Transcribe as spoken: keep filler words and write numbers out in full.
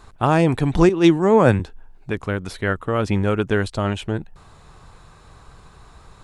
"I am completely ruined," declared the Scarecrow as he noted their astonishment.